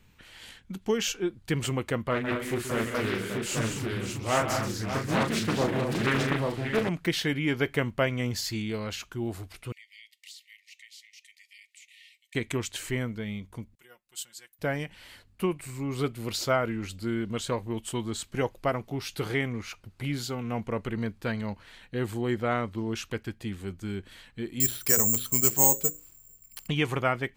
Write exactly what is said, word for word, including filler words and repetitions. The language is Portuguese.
Depois temos uma campanha que foi feita sobre os debates. Eu não me queixaria da campanha em si. Eu acho que houve oportunidade de percebermos quem são os candidatos, o que é que eles defendem, com que preocupações é que têm. Todos os adversários de Marcelo Rebelo de Sousa se preocuparam com os terrenos que pisam, não propriamente tenham a veleidade ou a expectativa de ir sequer a uma segunda volta. E a verdade é que